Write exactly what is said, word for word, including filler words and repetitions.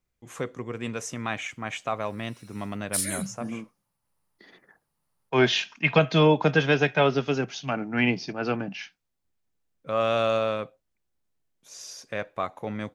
foi progredindo assim mais, mais estavelmente e de uma maneira melhor, sabes? Uhum. Pois, e quanto, quantas vezes é que estavas a fazer por semana, no início, mais ou menos? Uh, é pá, como eu